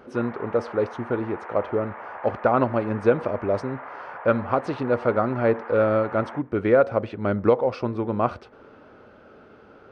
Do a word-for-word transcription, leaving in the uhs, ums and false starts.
sind und das vielleicht zufällig jetzt gerade hören, auch da nochmal ihren Senf ablassen. Ähm, hat sich in der Vergangenheit äh, ganz gut bewährt, habe ich in meinem Blog auch schon so gemacht.